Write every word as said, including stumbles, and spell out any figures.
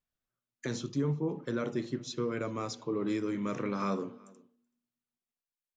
En su tiempo, el arte egipcio era más colorido y más relajado.